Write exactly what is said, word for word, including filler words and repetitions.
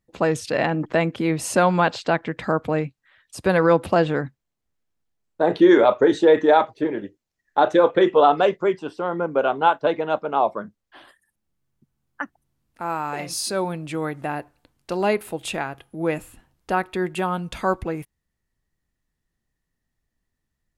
place to end. Thank you so much, Doctor Tarpley. It's been a real pleasure. Thank you. I appreciate the opportunity. I tell people I may preach a sermon, but I'm not taking up an offering. Ah, I so enjoyed that delightful chat with Doctor John Tarpley.